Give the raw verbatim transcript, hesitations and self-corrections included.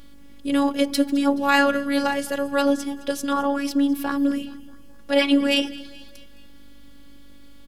You know, it took me a while to realize that a relative does not always mean family. But anyway,